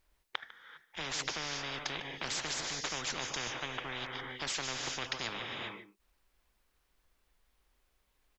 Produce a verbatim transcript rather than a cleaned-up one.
He is currently the assistant coach of the Hungary national football team.